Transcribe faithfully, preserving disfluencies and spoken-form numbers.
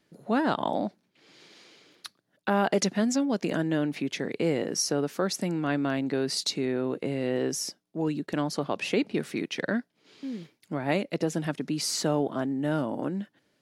Well, uh, it depends on what the unknown future is. So the first thing my mind goes to is, well, you can also help shape your future, mm. right? It doesn't have to be so unknown.